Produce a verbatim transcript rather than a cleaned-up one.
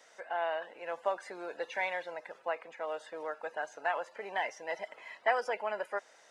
uh, you know, folks who, the trainers and the flight controllers who work with us, and that was pretty nice. And it, that was like one of the first